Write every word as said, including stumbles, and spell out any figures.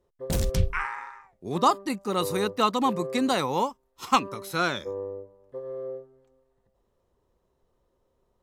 おだってっからそうやって頭ぶっけんだよ。はんかくさい。